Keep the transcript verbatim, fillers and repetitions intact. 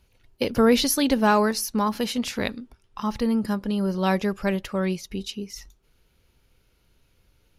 It voraciously devours small fish and shrimp, often in company with larger predatory species.